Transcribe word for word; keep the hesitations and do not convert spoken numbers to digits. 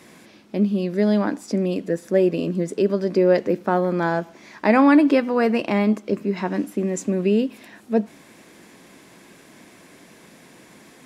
and he really wants to meet this lady, and he was able to do it. They fall in love. I don't want to give away the end if you haven't seen this movie, but